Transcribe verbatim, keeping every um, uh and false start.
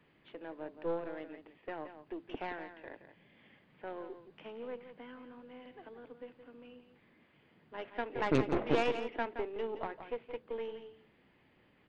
of a daughter in itself through character. So can you expound on that a little bit for me? Like some, like creating something new artistically